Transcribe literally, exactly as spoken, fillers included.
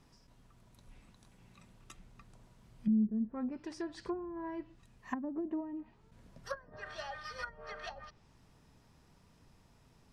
And don't forget to subscribe. Have a good one.